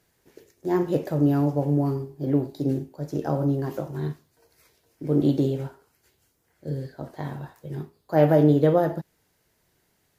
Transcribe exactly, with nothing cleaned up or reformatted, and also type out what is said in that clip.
ย่ามเห็ดข้าวเหนียวบองม่วงให้ลูกกินก็จะเอานี่งัดออกมาบนอีเดียวเออเขาตาว่ะพี่น้องคอยใบนี้ได้บ่